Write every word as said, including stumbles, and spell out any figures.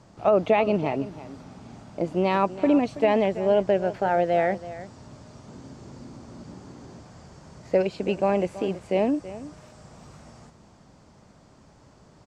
oh, Dragon Head is now pretty much done. There's a little bit of a flower there. So we should be going to seed soon.